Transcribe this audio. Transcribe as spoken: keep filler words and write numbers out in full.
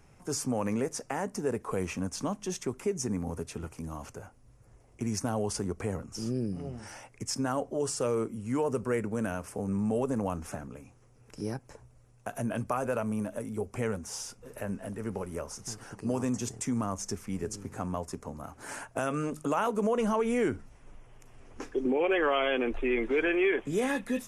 This morning, let's add to that equation, it's not just your kids anymore that you're looking after. It is now also your parents. Mm. Mm. It's now also, you are the breadwinner for more than one family. Yep. And and by that I mean uh, your parents and, and everybody else. It's more than just two mouths to feed. It's mm. become multiple now. Um, Lyle, good morning. How are you? Good morning, Ryan and team. Good, and you? Yeah, good.